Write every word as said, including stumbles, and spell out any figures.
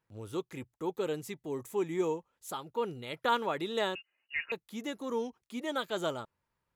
म्हजो cryptocurrency portfolio सामको नेटान वाडिल्ल्यान म्हाका कितें करूं कितें नाका जालां.